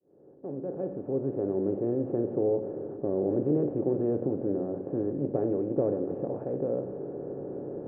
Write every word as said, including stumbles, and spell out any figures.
那我们在开始说之前呢，我们先先说，呃，我们今天提供这些数字呢，是一般有一到两个小孩的